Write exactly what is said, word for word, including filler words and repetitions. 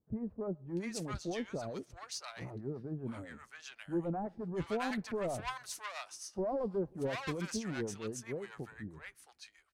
Peace for us Jews, Peace and, for us with Jews and with foresight. Wow, you're a visionary. Wow, you're a visionary. You've enacted reforms, enacted for, reforms us. for us. For all of this, Your Excellency, we are very grateful to you.